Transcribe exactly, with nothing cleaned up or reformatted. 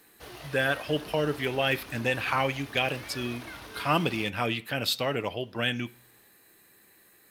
that whole part of your life, and then how you got into comedy and how you kinda started a whole brand new